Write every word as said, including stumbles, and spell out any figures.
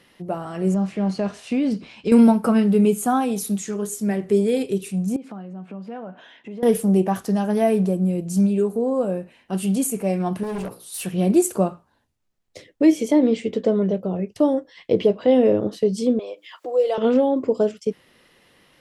Ben, les influenceurs fusent et on manque quand même de médecins et ils sont toujours aussi mal payés et tu te dis, enfin les influenceurs, heu, je veux dire, ils font des partenariats, ils gagnent, heu, dix mille euros, heu, enfin tu te dis: «C'est quand même un peu genre surréaliste, quoi». Oui, c'est ça, mais je suis totalement d'accord avec toi, hein. Et puis après, euh, on se dit, mais où est l'argent pour rajouter?